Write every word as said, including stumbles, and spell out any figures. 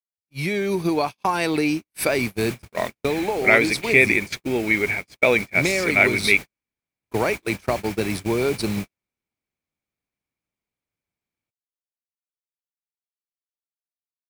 you who are highly favored, the Lord When I was a kid in school, we would have spelling tests, Mary and I would make... greatly troubled at his words and